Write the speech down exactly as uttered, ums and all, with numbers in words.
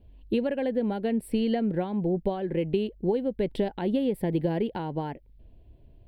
இவர்களது மகன் சீலம் ராம் பூபால் ரெட்டி ஓய்வு பெற்ற ஐ ஏ எஸ் அதிகாரி ஆவார்.